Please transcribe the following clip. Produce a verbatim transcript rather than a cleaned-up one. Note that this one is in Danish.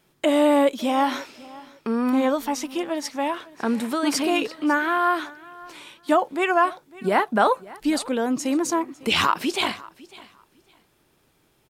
Øh, ja. Mm. Jeg ved faktisk ikke helt, hvad det skal være. Jamen, du ved Måske. ikke helt? Nej. Jo, ved du hvad? Ja, hvad? Vi har sgu lavet en temasang. Det har vi da.